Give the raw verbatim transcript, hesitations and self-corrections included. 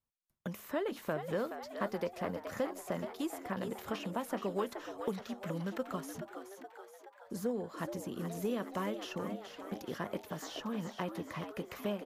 Und völlig verwirrt hatte der kleine Prinz seine Gießkanne mit frischem Wasser geholt und die Blume begossen. So hatte sie ihn sehr bald schon mit ihrer etwas scheuen Eitelkeit gequält.